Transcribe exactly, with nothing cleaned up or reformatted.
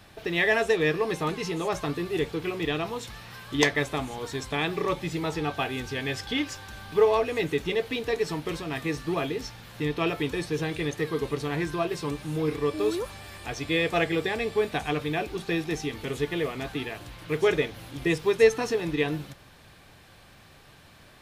Tenía ganas de verlo, me estaban diciendo bastante en directo que lo miráramos. Y acá estamos, están rotísimas en apariencia. En skills, probablemente tiene pinta que son personajes duales. Tiene toda la pinta y ustedes saben que en este juego personajes duales son muy rotos. Así que para que lo tengan en cuenta, a la final ustedes deciden, pero sé que le van a tirar. Recuerden, después de esta se vendrían